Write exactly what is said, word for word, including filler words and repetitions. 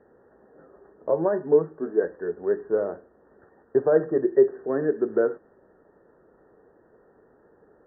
Unlike most projectors, which, uh, if I could explain it the best